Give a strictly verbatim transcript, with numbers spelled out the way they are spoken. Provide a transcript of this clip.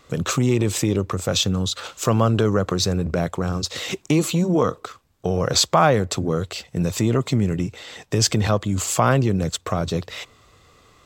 and creative theater professionals from underrepresented backgrounds. If you work or aspire to work in the theater community, this can help you find your next project